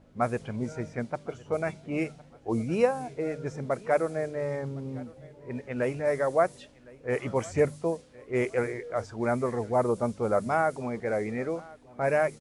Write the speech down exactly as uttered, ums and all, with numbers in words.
más de tres mil seiscientas personas que hoy día eh, desembarcaron en, en, en la isla de Cahuach eh, y por cierto, eh, eh, asegurando el resguardo tanto de la Armada como de Carabineros para